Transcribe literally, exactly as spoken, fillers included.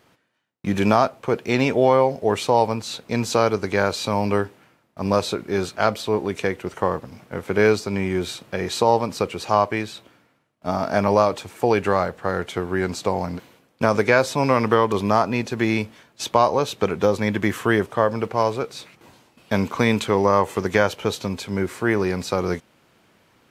You do not put any oil or solvents inside of the gas cylinder unless it is absolutely caked with carbon. If it is, then you use a solvent such as Hoppe's uh, and allow it to fully dry prior to reinstalling. Now, the gas cylinder on the barrel does not need to be spotless, but it does need to be free of carbon deposits and clean to allow for the gas piston to move freely inside of the